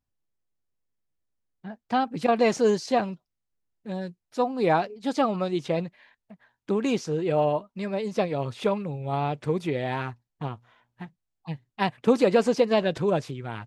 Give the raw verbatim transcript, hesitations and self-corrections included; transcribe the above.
啊，它比较类似像，嗯、呃，中亚，就像我们以前读历史有，你有没有印象？有匈奴啊、突厥啊，啊，哎哎哎，突厥就是现在的土耳其嘛，